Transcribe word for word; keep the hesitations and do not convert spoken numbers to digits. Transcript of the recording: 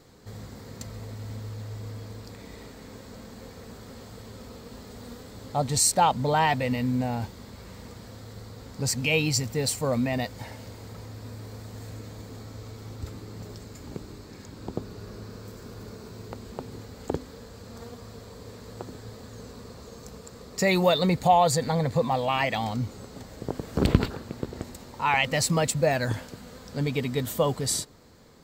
I'll just stop blabbing and uh, let's gaze at this for a minute. Tell you what, let me pause it and I'm going to put my light on. All right, that's much better. Let me get a good focus.